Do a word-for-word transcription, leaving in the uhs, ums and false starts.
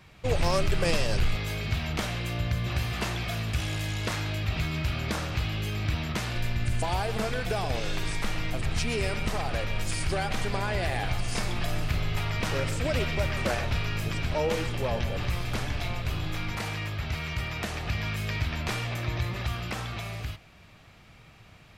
On demand. five hundred dollars of G M product strapped to my ass. Where a sweaty butt crack is always welcome.